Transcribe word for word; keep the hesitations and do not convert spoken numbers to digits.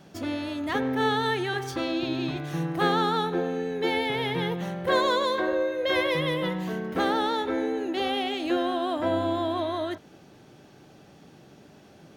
仲良し甘美甘美甘美よ